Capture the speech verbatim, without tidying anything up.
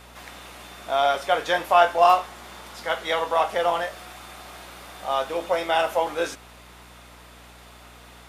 Uh, it's got a Gen five block. It's got the Edelbrock head on it. Uh, dual plane manifold. This